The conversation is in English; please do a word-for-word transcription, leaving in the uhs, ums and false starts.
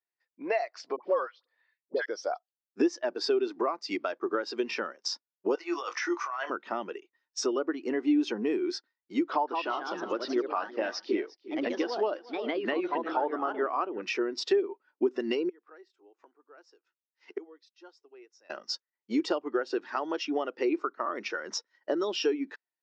next. But first, check this out. This episode is brought to you by Progressive Insurance. Whether you love true crime or comedy, celebrity interviews or news, you call the shots on what's in your podcast queue. And guess what? Now you can call them on your auto insurance too, with the Name Your Price tool from Progressive. It works just the way it sounds. You tell Progressive how much you want to pay for car insurance, and they'll show you